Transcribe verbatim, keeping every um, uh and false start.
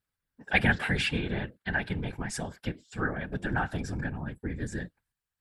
I can appreciate it and I can make myself get through it, but they're not things I'm gonna like revisit.